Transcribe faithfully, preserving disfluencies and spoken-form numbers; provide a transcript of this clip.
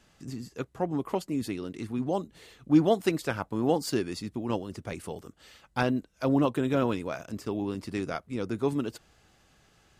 a problem across New Zealand is we want we want things to happen, we want services, but we're not willing to pay for them, and and we're not going to go anywhere until we're willing to do that. You know, the government.